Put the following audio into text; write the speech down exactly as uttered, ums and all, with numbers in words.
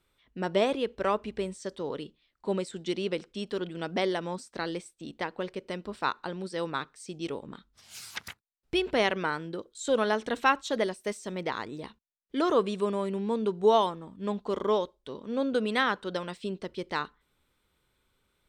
ma veri e propri pensatori, come suggeriva il titolo di una bella mostra allestita qualche tempo fa al Museo Maxi di Roma. Pimpa e Armando sono l'altra faccia della stessa medaglia. Loro vivono in un mondo buono, non corrotto, non dominato da una finta pietà.